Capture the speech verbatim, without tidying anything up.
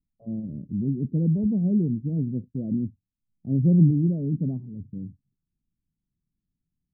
آه، الجزء التالت برضه حلو مش وحش، بس يعني انا شايف الجزء الاولاني كان احلى شويه.